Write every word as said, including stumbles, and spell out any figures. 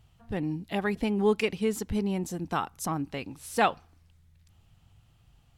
and everything. We'll get his opinions and thoughts on things. So